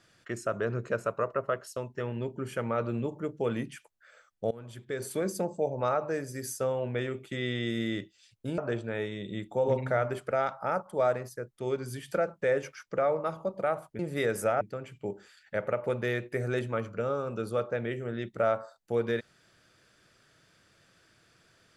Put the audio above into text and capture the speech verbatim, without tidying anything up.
Fiquei sabendo que essa própria facção tem um núcleo chamado núcleo político, onde pessoas são formadas e são meio que indicadas, né, e, e colocadas para atuar em setores estratégicos para o narcotráfico, enviesado. Então, tipo, é para poder ter leis mais brandas ou até mesmo ali para poder